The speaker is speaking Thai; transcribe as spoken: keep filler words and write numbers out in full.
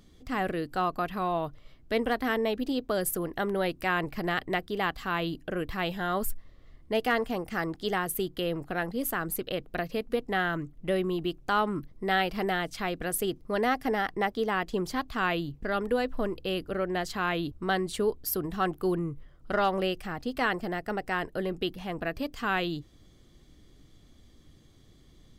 ไทยหรือกกท.เป็นประธานในพิธีเปิดศูนย์อำนวยการคณะนักกีฬาไทยหรือไทยเฮาส์ในการแข่งขันกีฬาซีเกมครั้งที่สามสิบเอ็ดประเทศเวียดนามโดยมีบิ๊กต้อมนายธนาชัยประสิทธิ์หัวหน้าคณะนักกีฬาทีมชาติไทยพร้อมด้วยพลเอกรณชัยมัญชุสุนทรกุลรองเลขาธิการคณะกรรมการโอลิมปิกแห่งประเทศไทย